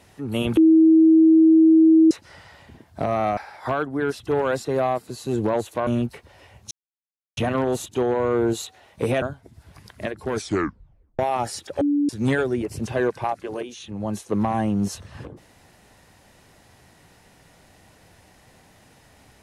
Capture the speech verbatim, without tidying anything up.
named uh, hardware store, S A offices, Wells Fargo Incorporated, general stores, a header, and of course lost nearly its entire population once the mines